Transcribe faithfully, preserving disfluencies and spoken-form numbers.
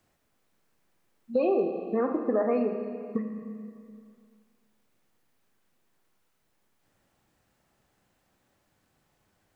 ليه؟ هي ممكن تبقى هي.